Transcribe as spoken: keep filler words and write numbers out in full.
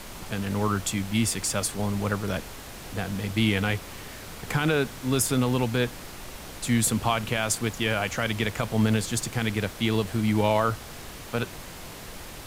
and in order to be successful in whatever that, that may be. And I, I kind of listen a little bit to some podcasts with you. I try to get a couple minutes just to kind of get a feel of who you are. But